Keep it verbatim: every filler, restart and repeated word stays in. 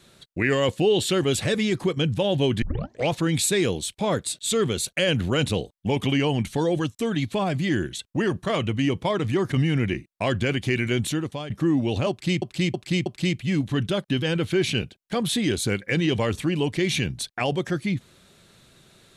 We are a full-service heavy equipment Volvo dealer offering sales, parts, service, and rental. Locally owned for over thirty-five years, we're proud to be a part of your community. Our dedicated and certified crew will help keep keep keep keep you productive and efficient. Come see us at any of our three locations: Albuquerque,